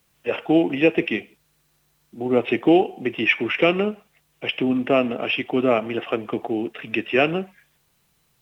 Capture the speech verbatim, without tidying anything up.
beharko lirateke. Buruatzeko, beti eskuskan, haste untan hasiko da mila frankoko triketian,